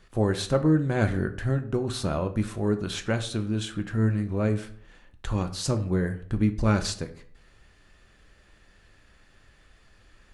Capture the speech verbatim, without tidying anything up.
For stubborn matter turned docile before the stress of this returning life, taught somewhere to be plastic.